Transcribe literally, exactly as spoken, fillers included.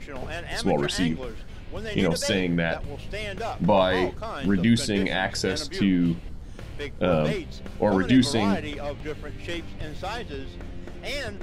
it's well received. You know, saying that by reducing access to uh, or reducing